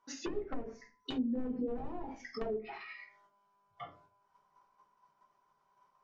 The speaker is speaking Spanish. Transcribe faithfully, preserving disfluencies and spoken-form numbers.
hijos y no llevar a escolta.